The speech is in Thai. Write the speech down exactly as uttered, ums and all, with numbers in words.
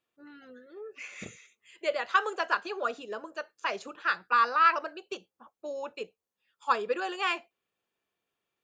อื้อฮือ เดี๋ยว ๆ ถ้ามึงจะจัดที่หัวหิน แล้วมึงจะใส่ชุดหางปลาลาก แล้วมันไม่ติด ป ปู ติดหอยไปด้วยหรือไง?